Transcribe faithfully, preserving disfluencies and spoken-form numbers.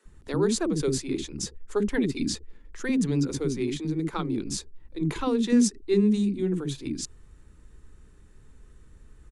There were sub-associations, fraternities, tradesmen's associations in the communes, and colleges in the universities.